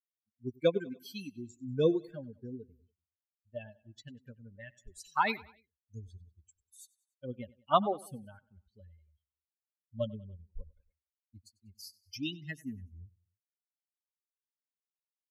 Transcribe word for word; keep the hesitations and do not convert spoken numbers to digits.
with Governor McKee, there's no accountability that Lieutenant Governor Matos hired those individuals. Now again, I'm also not going to play Monday morning quarterback. It's, it's Gene has the interview.